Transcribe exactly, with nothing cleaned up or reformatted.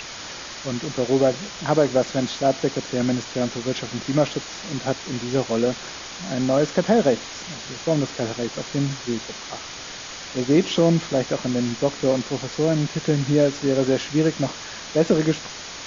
Und unter Robert Habeck war Sven Staatssekretär im Ministerium für Wirtschaft und Klimaschutz und hat in dieser Rolle ein neues Kartellrecht, die Reform des Kartellrechts auf den Weg gebracht. Ihr seht schon, vielleicht auch in den Doktor- und Professorentiteln hier, es wäre sehr schwierig, noch bessere Gespräche